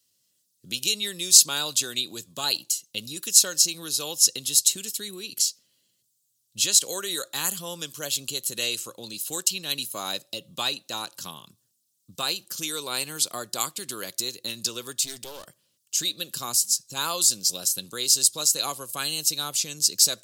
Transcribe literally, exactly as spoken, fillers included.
Begin your new smile journey with Byte, and you could start seeing results in just two to three weeks. Just order your at-home impression kit today for only fourteen ninety-five dollars at byte dot com. Byte clear aligners are doctor-directed and delivered to your door. Treatment costs thousands less than braces, plus they offer financing options, accept